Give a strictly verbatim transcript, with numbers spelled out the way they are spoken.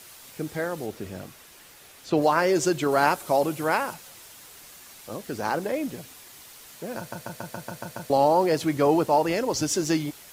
comparable to him. So why is a giraffe called a giraffe? Well, because Adam named him. Yeah. Long as we go with all the animals. This is a